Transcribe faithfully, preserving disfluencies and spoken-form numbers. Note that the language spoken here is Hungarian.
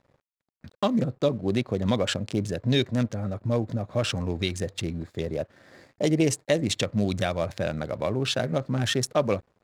Amiatt aggódik, hogy a magasan képzett nők nem találnak maguknak hasonló végzettségű férjet. Egyrészt ez is csak módjával felel meg a valóságnak, másrészt abból a